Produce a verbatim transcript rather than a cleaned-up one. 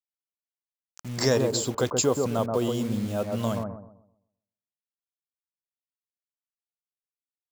Гарик Сукачев на по имени одной.